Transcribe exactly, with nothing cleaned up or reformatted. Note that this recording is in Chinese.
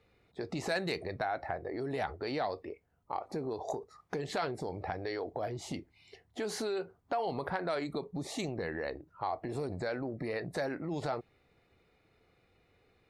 就第三点跟大家谈的有两个要点啊，这个跟上一次我们谈的有关系，就是当我们看到一个不幸的人啊，比如说你在路边在路上